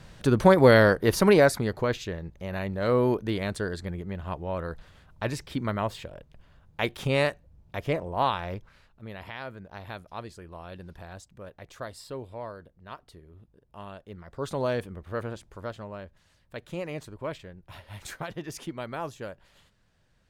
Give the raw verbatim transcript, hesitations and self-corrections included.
to the point where if somebody asks me a question and I know the answer is going to get me in hot water, I just keep my mouth shut. I can't, I can't lie. I mean, I have, and I have obviously lied in the past, but I try so hard not to uh, in my personal life, in my prof- professional life. If I can't answer the question, I try to just keep my mouth shut.